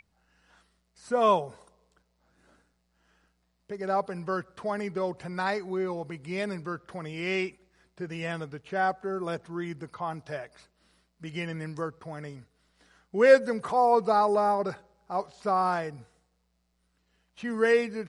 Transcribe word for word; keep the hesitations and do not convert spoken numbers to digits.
So, pick it up in verse twenty, though tonight we will begin in verse twenty-eight to the end of the chapter. Let's read the context, beginning in verse twenty. Wisdom calls out loud outside. She raises